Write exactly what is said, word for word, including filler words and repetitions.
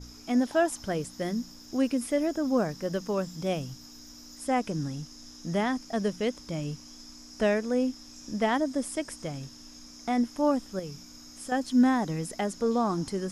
In the first place, then, we consider the work of the fourth day. Secondly, that of the fifth day. Thirdly, that of the sixth day. And fourthly, such matters as belong to the